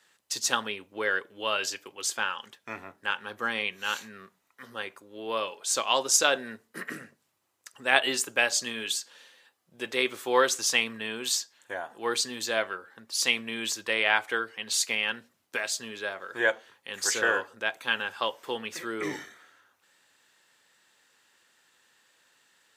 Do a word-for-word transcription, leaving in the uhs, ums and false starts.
to tell me where it was if it was found. Mm-hmm. Not in my brain, not in... I'm like, whoa. So all of a sudden, that is the best news. The day before is the same news. Yeah. Worst news ever. And the same news the day after in a scan. Best news ever. Yep. And so sure. that kind of helped pull me through.